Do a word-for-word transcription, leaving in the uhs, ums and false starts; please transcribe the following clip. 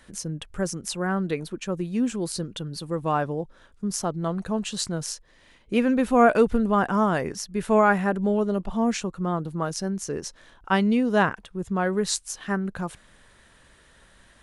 and present surroundings, which are the usual symptoms of revival from sudden unconsciousness. Even before I opened my eyes, before I had more than a partial command of my senses, I knew that, with my wrists handcuffed